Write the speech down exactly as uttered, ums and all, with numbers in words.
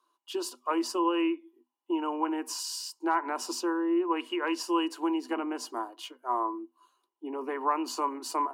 just isolate, you know, when it's not necessary. Like, he isolates when he's got a mismatch. Um, you know, they run some some